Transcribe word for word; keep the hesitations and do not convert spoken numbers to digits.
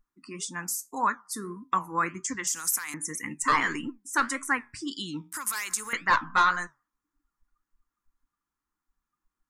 education and sport to avoid the traditional sciences entirely. Subjects like P E provide you with that balance